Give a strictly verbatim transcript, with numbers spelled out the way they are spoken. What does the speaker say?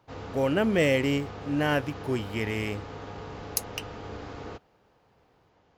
ngona merĩ na thikũ igĩrĩ.